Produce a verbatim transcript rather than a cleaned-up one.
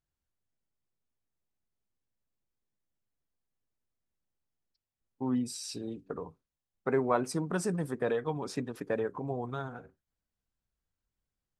Uy, sí, pero, pero igual siempre significaría como, significaría como una,